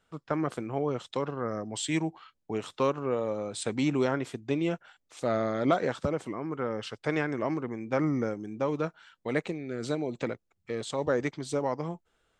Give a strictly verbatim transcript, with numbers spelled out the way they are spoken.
التامة في ان هو يختار آه، مصيره ويختار آه، سبيله يعني في الدنيا. فلا يختلف الامر، آه، شتان يعني الامر من ده ل- من ده وده. ولكن زي ما قلت لك، آه، صوابع ايديك مش زي بعضها.